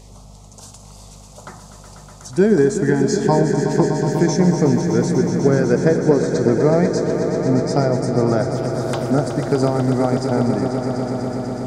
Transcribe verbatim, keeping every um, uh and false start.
To do this, we're going to hold the, put the fish in front of us with where the head was to the right and the tail to the left. And that's because I'm right-handed.